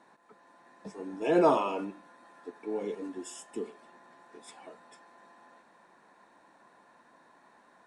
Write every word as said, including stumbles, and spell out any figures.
From then on, the boy understood his heart.